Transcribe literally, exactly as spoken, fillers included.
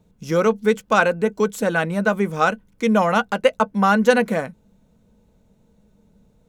Europe ਵਿੱਚ ਭਾਰਤ ਦੇ ਕੁੱਝ ਸੈਲਾਨੀਆਂ ਦਾ ਵਿਵਹਾਰ ਘਿਣਾਉਣਾ ਅਤੇ ਅਪਮਾਨਜਨਕ ਹੈ।